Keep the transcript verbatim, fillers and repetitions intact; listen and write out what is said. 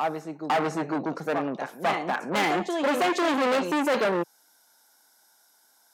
obviously Google, obviously Google, because I don't know what the fuck that meant. But essentially, he makes these like a